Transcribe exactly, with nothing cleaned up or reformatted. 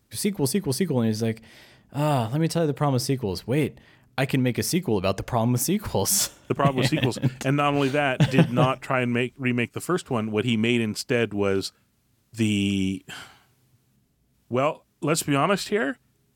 sequel, sequel, sequel. And he's like, ah, let me tell you the problem with sequels. Wait, I can make a sequel about the problem with sequels. The problem with sequels. And not only that, did not try and make remake the first one. What he made instead was the, well, let's be honest here.